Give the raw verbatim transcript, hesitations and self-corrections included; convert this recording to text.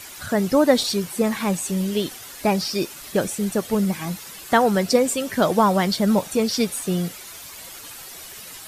很多的时间和心力，但是有心就不难。当我们真心渴望完成某件事情，